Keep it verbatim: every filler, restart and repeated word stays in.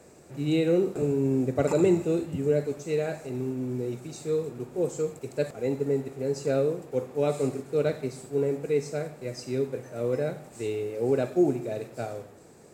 Pidieron un departamento y una cochera en un edificio lujoso que está aparentemente financiado por O A Constructora, que es una empresa que ha sido prestadora de obra pública del Estado.